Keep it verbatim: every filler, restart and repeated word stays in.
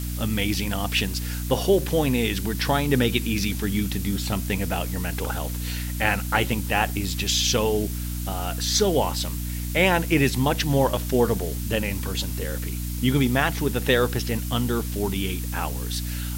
amazing options. The whole point is we're trying to make it easy for you to do something about your mental health. And I think that is just so, uh, so awesome. And it is much more affordable than in-person therapy. You can be matched with a therapist in under forty-eight hours.